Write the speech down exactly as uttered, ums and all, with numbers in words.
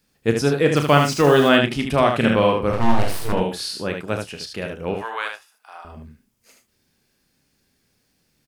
it's a it's a fun storyline to keep talking about, but holy smokes, like let's just get it over with. Um,